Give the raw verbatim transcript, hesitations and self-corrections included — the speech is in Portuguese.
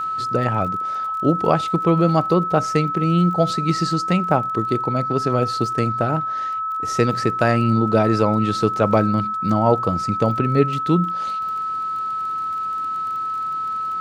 isso dá errado. O, eu acho que o problema todo tá sempre em conseguir se sustentar, porque como é que você vai se sustentar sendo que você está em lugares onde o seu trabalho não, não alcança? Então, primeiro de tudo,